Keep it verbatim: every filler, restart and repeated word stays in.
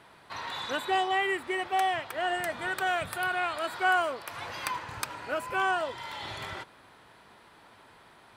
Let's go, ladies. Get it back. Right here. Get it back. Side out. Let's go. Let's go.